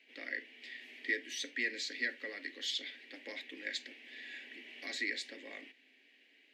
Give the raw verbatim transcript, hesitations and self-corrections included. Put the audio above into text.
tai tietyssä pienessä hiekkalaatikossa tapahtuneesta asiasta, vaan